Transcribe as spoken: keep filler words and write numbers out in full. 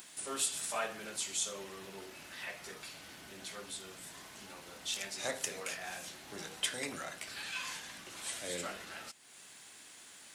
first five minutes or so were a little hectic in terms of, you know, the chances hectic. that Florida had. It was a train wreck. I